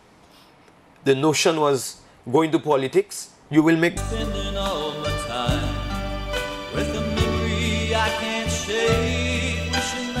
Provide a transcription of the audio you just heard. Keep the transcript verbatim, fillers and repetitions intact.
The notion was, go into politics, you will make... Spending all my time with a memory I can't shake, wishing